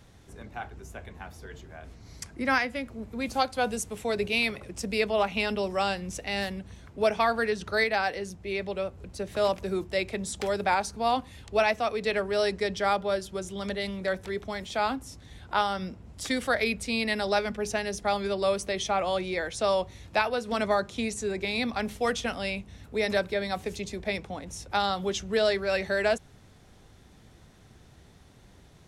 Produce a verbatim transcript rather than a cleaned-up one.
impacted the second half surge you had? You know, I think we talked about this before the game, to be able to handle runs. And what Harvard is great at is be able to, to fill up the hoop. They can score the basketball. What I thought we did a really good job was was limiting their three-point shots. Um, two for eighteen and eleven percent is probably the lowest they shot all year. So that was one of our keys to the game. Unfortunately, we ended up giving up fifty-two paint points, um, which really, really hurt us.